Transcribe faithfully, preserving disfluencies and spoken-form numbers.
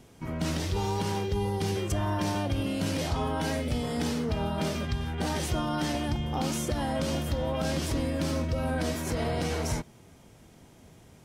Mom and Daddy aren't in love. That's fine, I'll settle for two birthdays.